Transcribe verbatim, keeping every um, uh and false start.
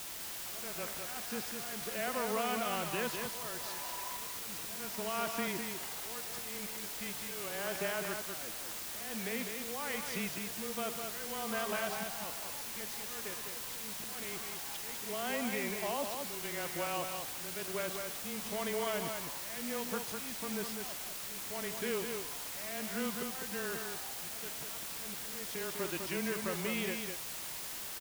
One of the fastest times ever run on this course. Dennis Selassie, fourteen fifty-two, as advertised. And Nathan White, he's moved up very well in that last mile. He gets started at fifteen twenty. Jake Linding also moving up well in the Midwest, fifteen twenty-one. Daniel Pertwee from the fifteen twenty-two. Andrew Gardner, another top ten finish here for the junior from Meade.